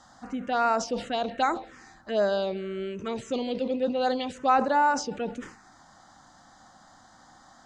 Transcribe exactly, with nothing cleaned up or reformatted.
Partita sofferta, ehm, ma sono molto contenta della mia squadra, soprattutto